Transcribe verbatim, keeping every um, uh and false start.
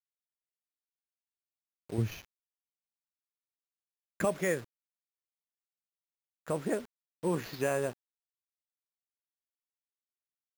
Uy. Cuphead. Cuphead. Uy, ya, ya.